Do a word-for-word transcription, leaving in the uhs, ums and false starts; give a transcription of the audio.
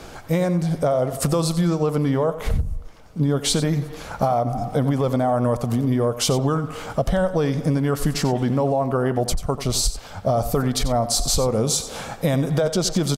And uh, for those of you that live in New York, New York City, um, and we live an hour north of New York, so we're apparently in the near future will be no longer able to purchase uh, thirty-two ounce sodas, and that just gives a